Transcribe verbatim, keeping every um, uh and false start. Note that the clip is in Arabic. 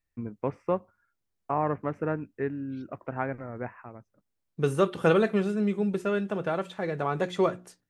من البصه اعرف مثلا ال- اكتر حاجه انا ببيعها مثلا. بالظبط. وخلي بالك مش لازم يكون بسبب ان انت ما تعرفش حاجه، انت ما عندكش وقت.